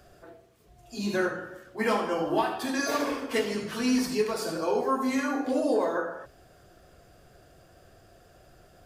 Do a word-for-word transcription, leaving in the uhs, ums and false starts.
Either we don't know what to do, can you please give us an overview, or